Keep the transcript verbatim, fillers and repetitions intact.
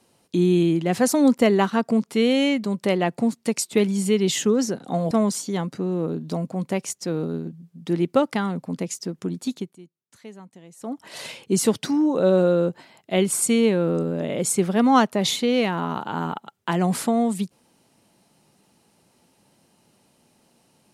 Et la façon dont elle l'a raconté, dont elle a contextualisé les choses, en temps aussi un peu dans le contexte de l'époque, hein, le contexte politique était très intéressant. Et surtout, euh, elle, s'est, euh, elle s'est vraiment attachée à, à, à l'enfant victime.